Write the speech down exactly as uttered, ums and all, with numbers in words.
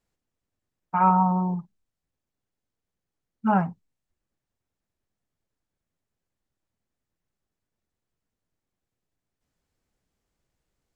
ああ、はい。